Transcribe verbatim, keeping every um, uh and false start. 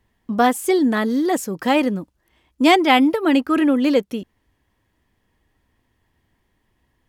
ബസിൽ നല്ല സുഖായിരുന്നു. ഞാൻ രണ്ട് മണിക്കൂറിനുള്ളിൽ എത്തി.